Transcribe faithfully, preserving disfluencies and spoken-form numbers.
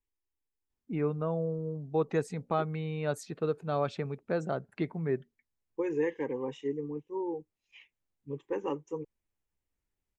E eu não botei assim pra mim assistir toda a final. Eu achei muito pesado. Fiquei com medo. Pois é, cara, eu achei ele muito, muito pesado também.